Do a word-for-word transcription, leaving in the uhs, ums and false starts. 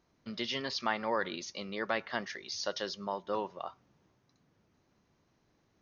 Indigenous minorities in nearby countries such as Moldova.